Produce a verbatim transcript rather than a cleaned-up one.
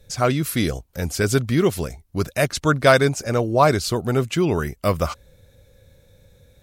It's how you feel and says it beautifully with expert guidance and a wide assortment of jewelry of the